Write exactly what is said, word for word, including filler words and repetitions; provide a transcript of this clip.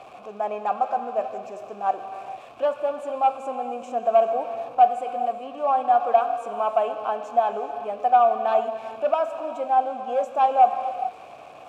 ఉంటుందనే నమ్మకంను వ్యక్తం చేస్తున్నారు. ప్రస్తుతం సినిమాకు సంబంధించినంత వరకు పది సెకండ్ల వీడియో అయినా కూడా సినిమాపై అంచనాలు ఎంతగా ఉన్నాయి, ప్రభాస్కు జనాలు ఏ స్థాయిలో